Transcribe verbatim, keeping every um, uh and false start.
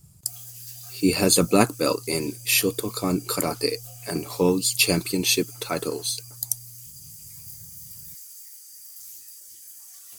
He has a black belt in Shotokan Karate and holds championship titles.